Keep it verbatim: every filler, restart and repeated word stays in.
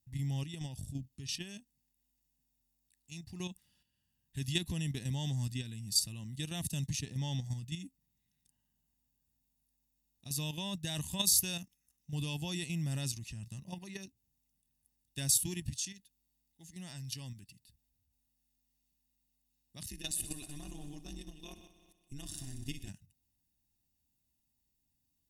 بیماری ما خوب بشه این پولو هدیه کنیم به امام هادی علیه السلام. میگه رفتن پیش امام هادی، از آقا درخواست مداوای این مرض رو کردن. آقا یه دستوری پیچید، گفت اینو انجام بدید. وقتی دستورالعمل رو آوردن یه مقدار اینا خندیدن.